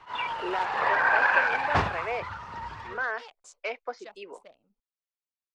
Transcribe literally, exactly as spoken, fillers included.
La respuesta es al revés. Más es positivo.